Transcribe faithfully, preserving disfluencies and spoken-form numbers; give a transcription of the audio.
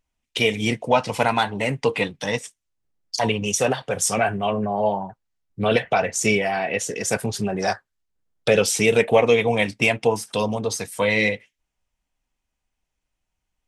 que el Gear cuatro fuera más lento que el tres. Al inicio de las personas no, no, no les parecía ese- esa funcionalidad. Pero sí recuerdo que con el tiempo todo el mundo se fue.